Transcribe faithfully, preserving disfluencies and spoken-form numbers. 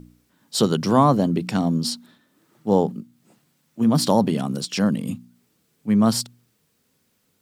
So the draw then becomes, well, we must all be on this journey. We must